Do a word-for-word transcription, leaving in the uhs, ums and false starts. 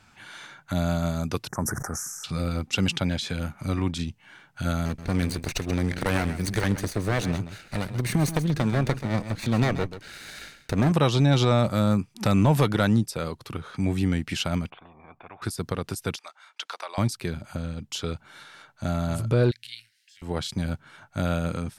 dotyczących też przemieszczania się ludzi pomiędzy poszczególnymi krajami, więc granice są ważne. Ale gdybyśmy ostawili ten wątek na, na chwilę na bok, to mam wrażenie, że te nowe granice, o których mówimy i piszemy, czyli te ruchy separatystyczne, czy katalońskie, czy w Belgii, czy właśnie w